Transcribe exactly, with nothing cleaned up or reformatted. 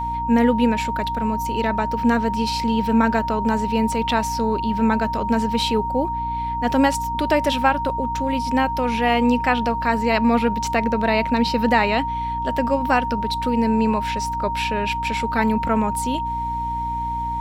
My lubimy szukać promocji i rabatów, nawet jeśli wymaga to od nas więcej czasu i wymaga to od nas wysiłku. Natomiast tutaj też warto uczulić na to, że nie każda okazja może być tak dobra, jak nam się wydaje, dlatego warto być czujnym mimo wszystko przy, przy szukaniu promocji.